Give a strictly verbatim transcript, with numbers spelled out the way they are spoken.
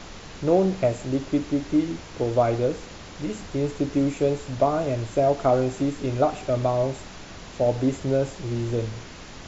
Known as liquidity providers, these institutions buy and sell currencies in large amounts for business reasons.